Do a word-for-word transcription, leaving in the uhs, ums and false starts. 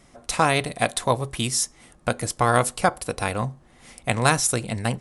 tied at twelve apiece, but Kasparov kept the title. And lastly, in nineteen